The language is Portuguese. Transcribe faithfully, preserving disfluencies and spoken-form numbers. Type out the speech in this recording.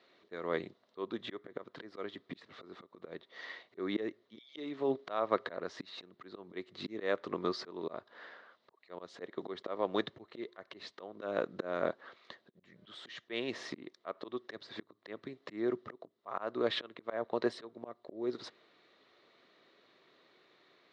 Niterói. Todo dia eu pegava três horas de pista pra fazer faculdade. Eu ia, ia e voltava, cara, assistindo Prison Break direto no meu celular. Porque é uma série que eu gostava muito, porque a questão da, da, do suspense, a todo tempo, você fica o tempo inteiro preocupado, achando que vai acontecer alguma coisa. Você